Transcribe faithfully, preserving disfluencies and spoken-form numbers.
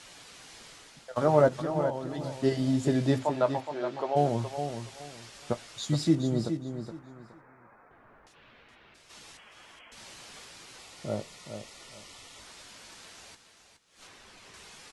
Vraiment, là-dessus, moi, le mec, il, fait- il essaie de défendre n'importe comment. euh, genre, suicide limite. Ouais, ouais.